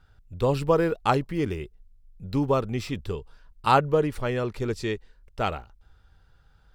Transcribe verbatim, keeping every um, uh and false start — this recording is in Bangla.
দশ বারের আইপিএলে দু'বার নিষিদ্ধ, আট বারই ফাইনাল খেলেছে তারা